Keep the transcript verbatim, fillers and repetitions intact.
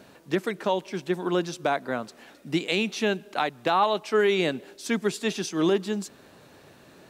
different cultures, different religious backgrounds. The ancient idolatry and superstitious religions,